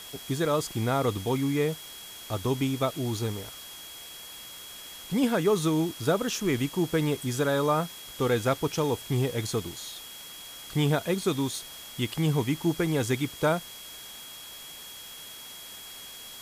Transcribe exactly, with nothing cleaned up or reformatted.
izraelský národ bojuje a dobýva územia. Kniha Jozú završuje vykúpenie Izraela, ktoré započalo v knihe Exodus. Kniha Exodus je knihou vykúpenia z Egypta